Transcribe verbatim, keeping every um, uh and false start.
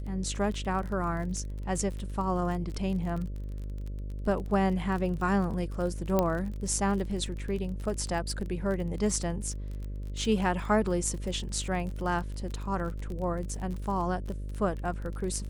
and stretched out her arms as if to follow and detain him. But when, having violently closed the door, the sound of his retreating footsteps could be heard in the distance, she had hardly sufficient strength left to totter towards and fall at the foot of her crucifix.